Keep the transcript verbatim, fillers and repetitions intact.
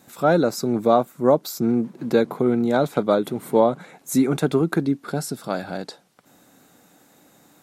Freilassung warf Robson der Kolonialverwaltung vor, sie unterdrücke die Pressefreiheit.